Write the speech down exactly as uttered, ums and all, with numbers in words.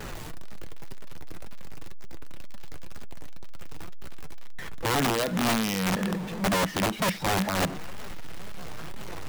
قول لي يا ابني، ما وصلتش كل حاجة.